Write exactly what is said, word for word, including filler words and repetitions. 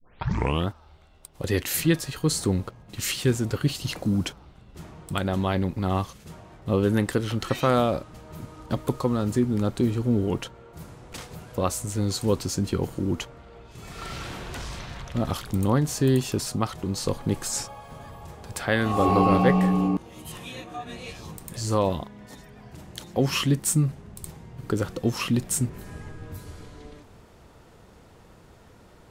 Oh, der hat vierzig Rüstung. Die Viecher sind richtig gut. Meiner Meinung nach. Aber wenn sie einen kritischen Treffer abbekommen, dann sehen sie natürlich rot. Im wahrsten Sinne des Wortes sind die auch rot. achtundneunzig, das macht uns doch nichts. Da teilen wir locker weg. So. Aufschlitzen. Ich hab gesagt, aufschlitzen.